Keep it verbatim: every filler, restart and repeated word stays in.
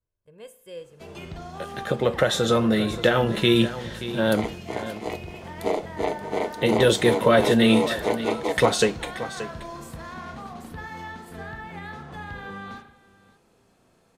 A couple of presses on the down key. Um, it does give quite a neat classic. classic.